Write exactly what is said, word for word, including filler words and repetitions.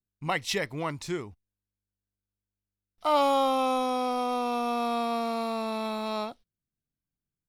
Mic check, one, two. Uh...